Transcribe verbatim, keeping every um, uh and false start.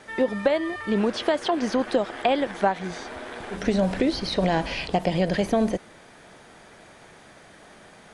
urbaine, les motivations des auteurs, elles, varient. De plus en plus, et sur la, la période récente,